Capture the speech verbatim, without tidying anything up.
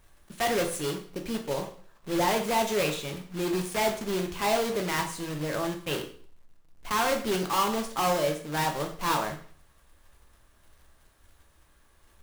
Confederacy, the people, without exaggeration, may be said to be entirely the masters of their own fate, power being almost always the rival of power.